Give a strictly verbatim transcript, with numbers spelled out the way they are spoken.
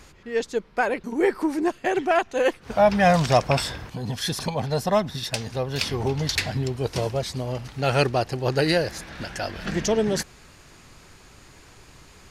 Jeszcze parę łyków na herbatę. A miałem zapas. No nie wszystko można zrobić, a nie dobrze się umyć, a nie ugotować. No na herbatę woda jest, na kawę. Wieczorem nas